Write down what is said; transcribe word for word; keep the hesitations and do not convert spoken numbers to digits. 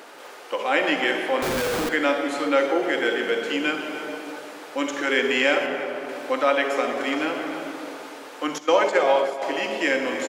Doch einige von der sogenannten Synagoge der Libertiner und Kyrenäer und Alexandriner und Leute aus Kilikien und